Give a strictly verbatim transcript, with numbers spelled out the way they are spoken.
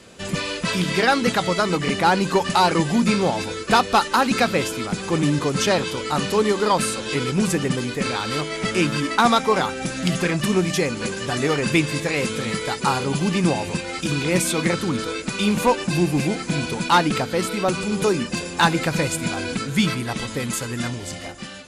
Il grande capodanno grecanico a Rogù di nuovo. Tappa Alica Festival con in concerto Antonio Grosso e le Muse del Mediterraneo e gli Amacorà il trentuno dicembre dalle ore ventitré e trenta a Rogù di nuovo. Ingresso gratuito. Info w w w punto alicafestival punto it. Alica Festival. Vivi la potenza della musica.